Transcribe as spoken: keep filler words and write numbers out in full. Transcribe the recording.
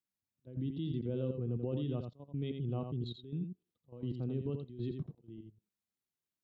Diabetes develops when the body does not make enough insulin or is unable to use it properly.